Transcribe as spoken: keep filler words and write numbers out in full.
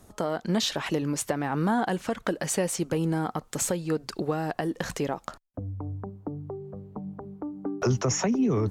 نشرح للمستمع ما الفرق الأساسي بين التصيد والاختراق. التصيد